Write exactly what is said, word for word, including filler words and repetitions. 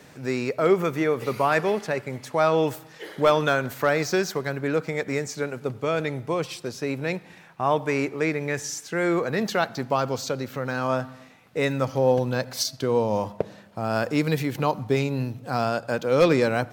the overview of the Bible, taking twelve well-known phrases. We're going to be looking at the incident of the burning bush this evening. I'll be leading us through an interactive Bible study for an hour in the hall next door. Uh, even if you've not been uh, at earlier